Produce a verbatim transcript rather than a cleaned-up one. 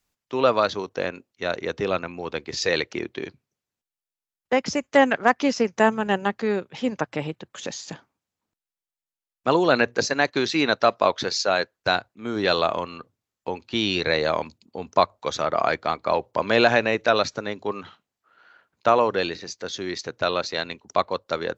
tulevaisuuteen ja, ja tilanne muutenkin selkiytyy. Eikö sitten väkisin tämmöinen näkyy hintakehityksessä? Mä luulen, että se näkyy siinä tapauksessa, että myyjällä on, on kiire ja on, on pakko saada aikaan kauppaa. Meillähän ei tällaista niin kuin taloudellisista syistä tällaisia niin kuin pakottavia